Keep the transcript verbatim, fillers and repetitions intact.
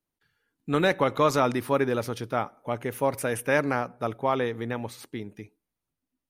Non è qualcosa al di fuori della società, qualche forza esterna dal quale veniamo sospinti.